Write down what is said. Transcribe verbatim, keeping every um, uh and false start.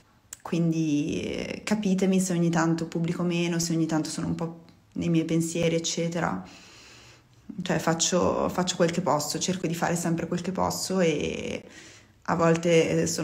quindi capitemi se ogni tanto pubblico meno, se ogni tanto sono un po' nei miei pensieri eccetera, cioè faccio, faccio quel che posso, cerco di fare sempre quel che posso e a volte sono